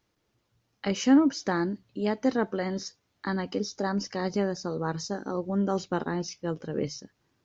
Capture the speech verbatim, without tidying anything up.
Això no obstant, hi ha terraplens en aquells trams que haja de salvar-se algun dels barrancs que el travessa.